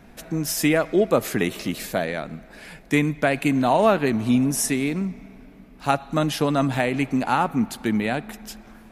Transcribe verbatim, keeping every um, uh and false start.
sehr oberflächlich feiern. Denn bei genauerem Hinsehen hat man schon am Heiligen Abend bemerkt,